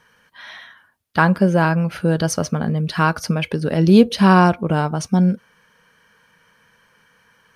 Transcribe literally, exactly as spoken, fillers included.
Danke sagen für das, was man an dem Tag zum Beispiel so erlebt hat oder was man